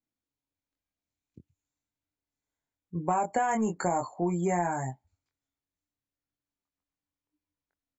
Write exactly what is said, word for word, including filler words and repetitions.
ботаника хуя